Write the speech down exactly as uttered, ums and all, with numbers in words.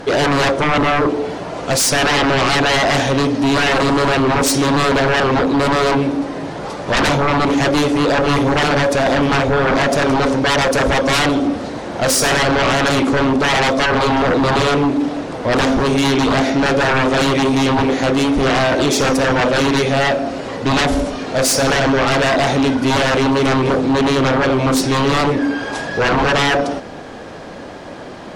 بأن يقولوا السلام على أهل الديار من المسلمين والمؤمنين. وله من حديث أبي هريرة أنه أتى المقبرة فقال السلام عليكم دار قوم مؤمنين، ونحوه لأحمد وغيره من حديث عائشة وغيرها بلفظ السلام على أهل الديار من المؤمنين والمسلمين. والمراد